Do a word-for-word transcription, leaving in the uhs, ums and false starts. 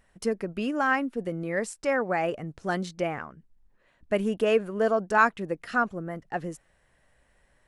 took a beeline for the nearest stairway and plunged down. But he gave the little doctor the compliment of his